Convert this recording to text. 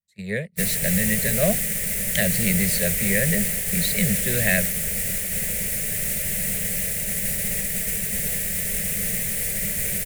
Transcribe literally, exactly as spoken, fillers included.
here just a minute ago, as he disappeared. He seems to have